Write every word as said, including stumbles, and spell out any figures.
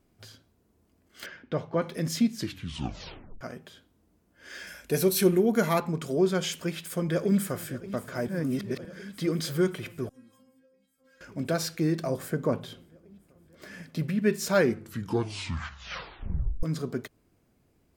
Doch Gott entzieht sich dieser Freiheit. Der Soziologe Hartmut Rosa spricht von der Unverfügbarkeit, die uns wirklich berührt. Und das gilt auch für Gott. Die Bibel zeigt, wie Gott sich unsere Begriffe